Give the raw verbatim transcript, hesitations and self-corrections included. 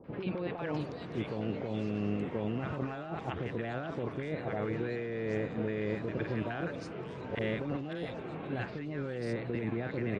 Tiempo de parón y con, con, con una jornada ajetreada porque acabáis de, de, de presentar eh, bueno, una de las señas de, de identidad que tiene